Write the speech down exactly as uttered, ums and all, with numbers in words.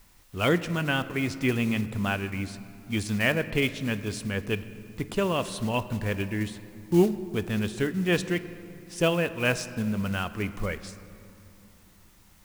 Large monopolies dealing in commodities use an adaptation of this method to kill off small competitors who, within a certain district, sell at less than the monopoly price.